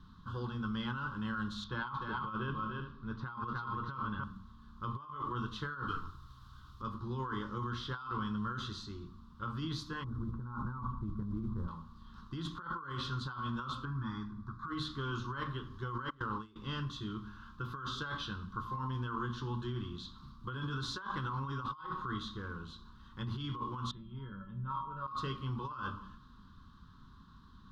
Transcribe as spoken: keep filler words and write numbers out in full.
holding the manna and Aaron's staff that budded, and the tablets of the covenant. Above it were the cherubim of glory overshadowing the mercy seat. Of these things we cannot now speak in detail. These preparations having thus been made, the priest goes regu- go regularly into the first section, performing their ritual duties. But into the second, only the high priest goes, and he but once a year, and not without taking blood,